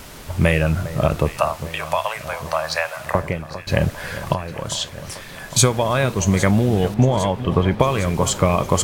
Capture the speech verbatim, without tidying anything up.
meidän ää, tota, jopa alitajuntaiseen rakenteeseen aivoissa. Se on vaan ajatus, mikä mua auttoi tosi paljon, koska, koska